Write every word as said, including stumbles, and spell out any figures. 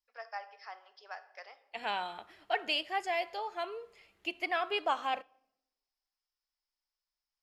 प्रकार के खाने की बात करें। हाँ, और देखा जाए तो हम कितना भी बाहर